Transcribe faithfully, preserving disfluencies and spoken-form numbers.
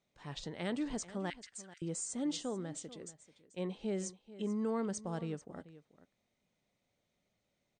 Pashtun Andrew has collected the essential messages in his enormous body of work.